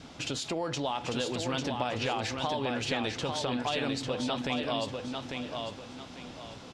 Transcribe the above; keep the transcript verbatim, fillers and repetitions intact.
A storage locker that was rented by Josh Paul. We understand they took some items, but nothing of